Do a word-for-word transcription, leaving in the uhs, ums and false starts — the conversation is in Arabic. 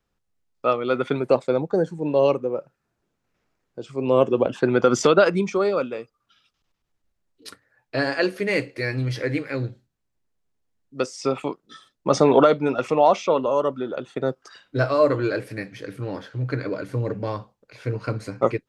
اه لا، ده فيلم تحفه، ده ممكن اشوفه النهارده بقى. اشوفه النهارده بقى الفيلم ده، بس هو ده قديم شويه ولا ايه؟ آه الفينات يعني، مش قديم قوي. بس ف... مثلا قريب من ألفين وعشرة ولا اقرب للالفينات؟ لا اقرب للالفينات، مش ألفين وعشرة، ممكن ابقى ألفين وأربعة ألفين وخمسة كده.